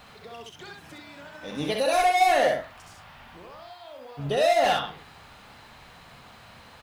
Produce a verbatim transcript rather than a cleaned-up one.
And you get that out of there! Damn!